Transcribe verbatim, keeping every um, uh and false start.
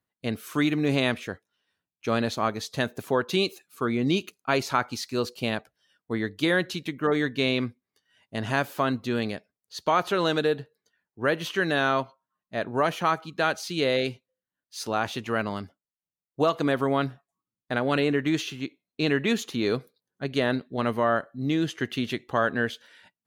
in Freedom, New Hampshire. Join us August tenth to fourteenth for a unique ice hockey skills camp where you're guaranteed to grow your game and have fun doing it. Spots are limited. Register now at rushhockey.ca slash adrenaline. Welcome, everyone. And I want to introduce you, introduce to you, again, one of our new strategic partners,